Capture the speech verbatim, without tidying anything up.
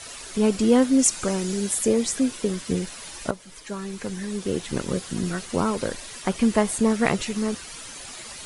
The idea of Miss Brandon seriously thinking of withdrawing from her engagement with Mark Wilder, I confess, never entered my